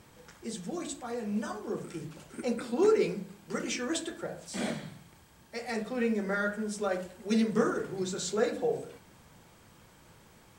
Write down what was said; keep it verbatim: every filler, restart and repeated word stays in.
is voiced by a number of people, including British aristocrats, including Americans like William Byrd, who was a slaveholder.